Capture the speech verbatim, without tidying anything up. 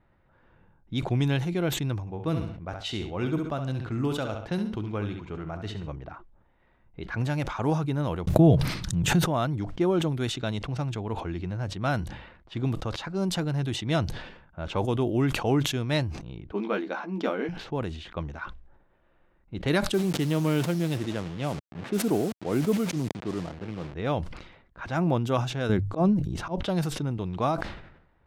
이 고민을 해결할 수 있는 방법은 마치 월급 받는 근로자 같은 돈 관리 구조를 만드시는 겁니다. 당장에 바로 하기는 어렵고 음, 최소한 육 개월 정도의 시간이 통상적으로 걸리기는 하지만 지금부터 차근차근 해두시면 아, 적어도 올 겨울쯤엔 이 돈 관리가 한결 수월해지실 겁니다. 이 대략적인 개념을 설명해 드리자면요. 스스로 월급을 주는 구조를 만드는 건데요. 가장 먼저 하셔야 될 건 이 사업장에서 쓰는 돈과